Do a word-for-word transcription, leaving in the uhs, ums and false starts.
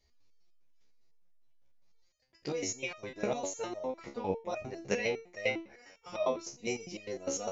Кто из них выбирал самого крутого парня Dream Team House две недели назад?